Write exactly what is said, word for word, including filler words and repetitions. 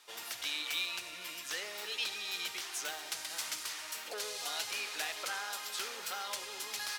Auf die Insel Ibiza, Oma, die bleibt brav zu Haus.